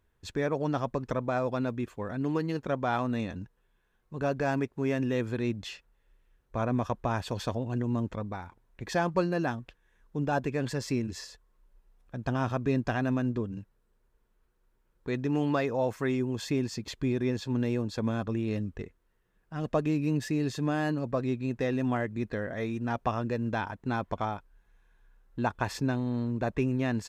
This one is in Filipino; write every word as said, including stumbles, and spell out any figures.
Pero kung nakapagtrabaho ka na before, ano man yung trabaho na yan, magagamit mo yan leverage para makapasok sa kung anumang trabaho. Example na lang, kung dati kang sa sales at nakakabenta ka naman dun, pwede mong may offer yung sales experience mo na yun sa mga kliyente. Ang pagiging salesman o pagiging telemarketer ay napakaganda at napakalakas ng dating niyan